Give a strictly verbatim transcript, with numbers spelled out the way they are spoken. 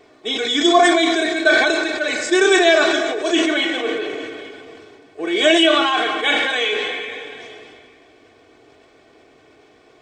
நீங்கள் இதுவரை வைத்திருக்கின்ற கருத்துக்களை சிறிது நேரத்திற்கு ஒதுக்கி வைத்துவிட்டு ஒரு எளியவனாக கேட்கிறேன்.